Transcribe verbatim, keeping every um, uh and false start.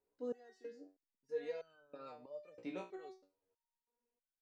Podría hacerse. Sería uh, otro estilo, pero